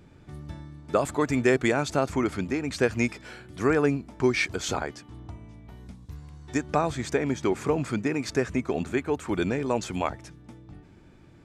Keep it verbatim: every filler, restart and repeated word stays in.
De afkorting D P A staat voor de funderingstechniek Drilling Push Aside. Dit paalsysteem is door Vroom Funderingstechnieken ontwikkeld voor de Nederlandse markt.